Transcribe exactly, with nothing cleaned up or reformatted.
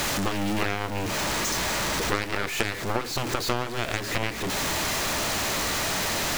the um, Radio Shack voice synthesizer as connected.